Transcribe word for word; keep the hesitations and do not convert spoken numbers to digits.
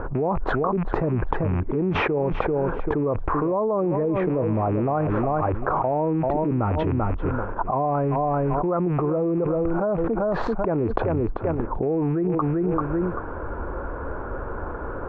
What could tempt me, in short, short, to a prolongation of my life, I can't imagine. I, I, who am grown a perfect skeleton, all wrinkled,